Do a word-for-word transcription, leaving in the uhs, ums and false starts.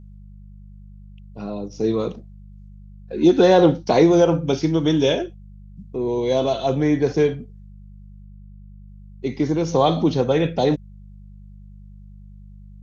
हाँ सही बात। ये तो यार टाइम अगर मशीन में मिल जाए तो यार आदमी जैसे, एक किसी ने सवाल पूछा था कि टाइम